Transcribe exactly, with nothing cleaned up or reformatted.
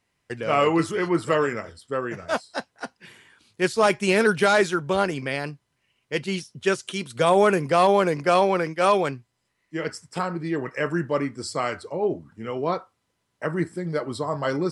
No, it was it was very nice, very nice. It's like the Energizer Bunny, man. It just keeps going and going and going and going. You know, it's the time of the year when everybody decides, oh, you know what? Everything that was on my list